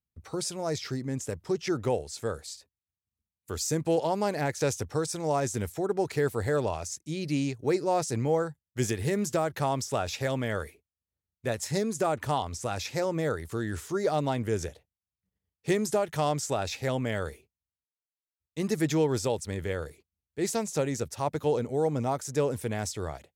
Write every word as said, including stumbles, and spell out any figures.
Personalized treatments that put your goals first. For simple online access to personalized and affordable care for hair loss, E D, weight loss, and more, visit hims.com slash Hail Mary. That's hims.com slash Hail Mary for your free online visit. hims.com slash Hail Mary. Individual results may vary. Based on studies of topical and oral minoxidil and finasteride,